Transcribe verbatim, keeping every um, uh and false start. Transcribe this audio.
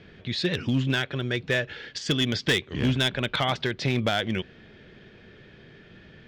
you said, who's not going to make that silly mistake? Or yeah. Who's not going to cost their team by, you know,